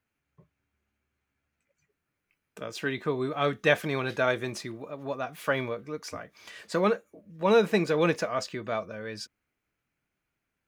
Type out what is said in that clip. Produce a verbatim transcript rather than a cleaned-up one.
That's really cool. We, I would definitely want to dive into what that framework looks like. So one one of the things I wanted to ask you about, though, is